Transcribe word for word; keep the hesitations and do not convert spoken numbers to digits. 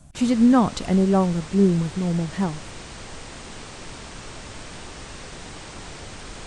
She did not any longer bloom with normal health.